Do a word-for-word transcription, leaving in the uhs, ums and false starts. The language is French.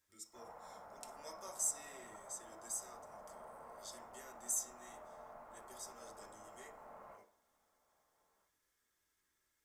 Le sport. Donc pour ma part, c'est c'est le dessin. Donc euh, j'aime bien dessiner les personnages d'animé.